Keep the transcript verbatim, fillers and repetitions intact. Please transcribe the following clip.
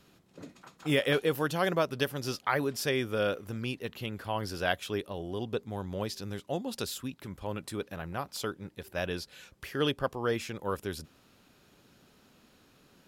Yeah, if we're talking about the differences, I would say the, the meat at King Kong's is actually a little bit more moist, and there's almost a sweet component to it, and I'm not certain if that is purely preparation or if there's